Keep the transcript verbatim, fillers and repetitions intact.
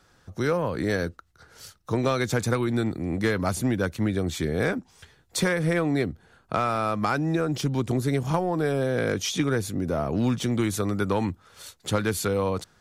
고요. 예, 건강하게 잘 자라고 있는 게 맞습니다. 김희정 씨. 최혜영님, 아, 만년 주부 동생이 화원에 취직을 했습니다. 우울증도 있었는데 너무 잘 됐어요.